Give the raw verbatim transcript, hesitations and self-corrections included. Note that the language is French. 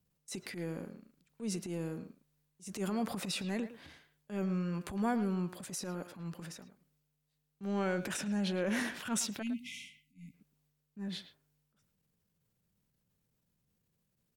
c'est que euh, du coup, ils étaient, euh, ils étaient vraiment professionnels. Euh, pour moi, mon professeur, enfin mon professeur, mon euh, personnage euh, principal.